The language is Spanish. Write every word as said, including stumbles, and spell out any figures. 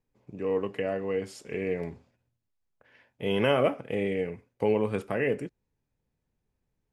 Yo lo que hago es, eh, eh, nada, eh, pongo los espaguetis.